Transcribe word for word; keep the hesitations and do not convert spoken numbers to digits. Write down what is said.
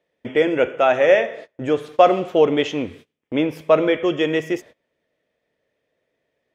maintain रखता है जो स्पर्म फॉर्मेशन मींस स्पर्मेटोजेनेसिस